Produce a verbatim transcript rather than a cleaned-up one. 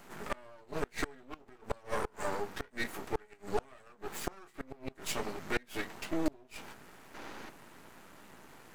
I want to show you a little bit about our, our technique for putting in wire, but first we're going to look at some of the basic tools